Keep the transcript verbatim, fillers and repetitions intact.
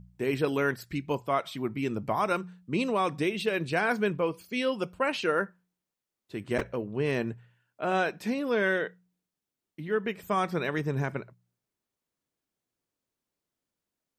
Deja learns people thought she would be in the bottom. Meanwhile, Deja and Jasmine both feel the pressure to get a win. Uh, Taylor, your big thoughts on everything that happened?